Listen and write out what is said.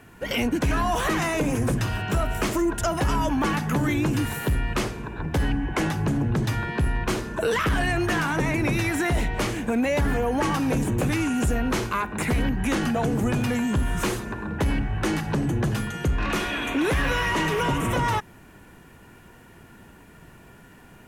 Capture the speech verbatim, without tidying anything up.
In your hands, the fruit of all my grief. Lying down ain't easy, and everyone needs pleasing. I can't get no relief. Living no fun.